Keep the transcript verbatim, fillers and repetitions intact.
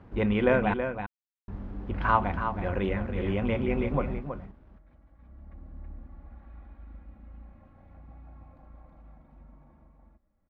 เย็นนี้เลิกแล้วเลิกแล้วกินข้าวกันข้าวเดี๋ยวเลี้ยงเดี๋ยวเลี้ยงเลี้ยงเลี้ยงเลี้ยงหมดเลี้ยงหมดเลย